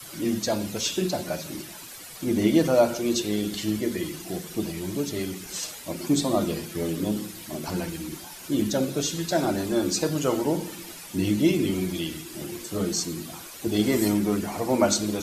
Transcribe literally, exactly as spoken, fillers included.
일 장부터 십일 장까지입니다. 이 네 개 단락 중에 제일 길게 되어 있고 또 내용도 제일 풍성하게 되어 있는 단락입니다. 이 일 장부터 십일 장 안에는 세부적으로 네 개의 내용들이 들어 있습니다. 그 네 개의 내용들을 여러 번 말씀드렸습니다.